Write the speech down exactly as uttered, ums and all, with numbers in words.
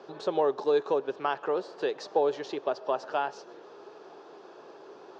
some more glue code with macros to expose your C plus plus class.